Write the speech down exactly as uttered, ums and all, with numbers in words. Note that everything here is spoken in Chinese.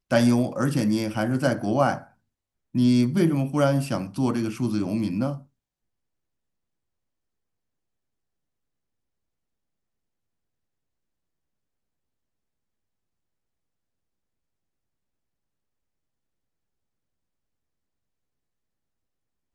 担忧，而且你还是在国外，你为什么忽然想做这个数字游民呢？